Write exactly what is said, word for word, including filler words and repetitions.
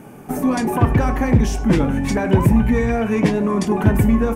Du einfach gar kein Gespür. Ich werde Siege erringen und du kannst wieder